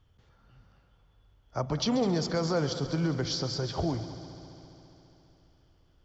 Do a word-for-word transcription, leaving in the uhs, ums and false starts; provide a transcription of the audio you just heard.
А почему мне сказали, что ты любишь сосать хуй?